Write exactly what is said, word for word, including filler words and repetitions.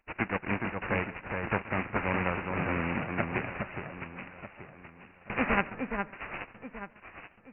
Ich hab, ich hab, ich hab.